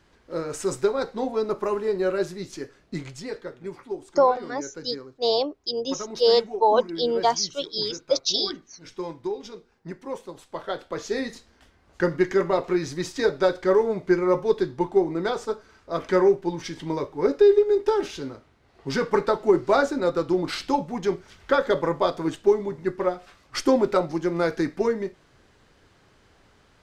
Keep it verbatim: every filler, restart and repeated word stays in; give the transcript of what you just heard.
э, создавать новое направление развития. И где, как в Нюхловском районе, это делать? Потому что его уровень развития уже такой, что он должен не просто вспахать, посеять, комбикорма произвести, отдать коровам, переработать быков на мясо, от коров получить молоко. Это элементарщина. Уже про такой базе надо думать, что будем, как обрабатывать пойму Днепра, что мы там будем на этой пойме.